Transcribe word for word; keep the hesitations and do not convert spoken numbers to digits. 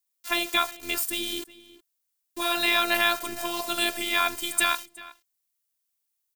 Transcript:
ให้กับเมสซี่ว่าแล้วนะฮะคุณพ่อก็เลยพยายามที่จะ